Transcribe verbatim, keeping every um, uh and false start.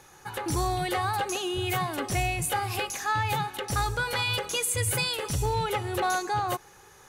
बोला मेरा पैसा है खाया, अब मैं किससे फूल मांगा।